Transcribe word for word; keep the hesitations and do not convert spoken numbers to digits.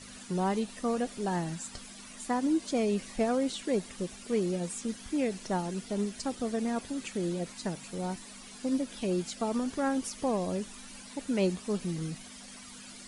Lottie caught up last. Sammy Jay fairly shrieked with glee as he peered down from the top of an apple tree at Joshua in the cage Farmer Brown's boy had made for him.